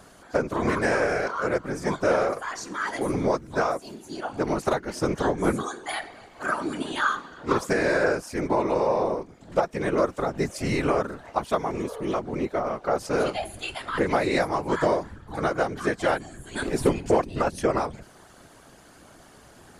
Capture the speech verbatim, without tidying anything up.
Pentru mine reprezintă un mod de a demonstra că sunt român. Este simbolul datinelor, tradițiilor. Așa m-am născut la bunica acasă. Prima ei am avut-o când aveam zece ani. Este un port național.